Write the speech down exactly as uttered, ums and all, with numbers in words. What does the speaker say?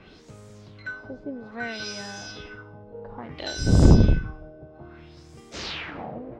This seems very, uh, kind of...